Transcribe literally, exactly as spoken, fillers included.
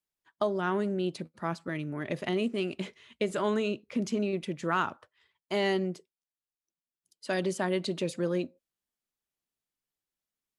allowing me to prosper anymore. If anything, it's only continued to drop. And so I decided to just really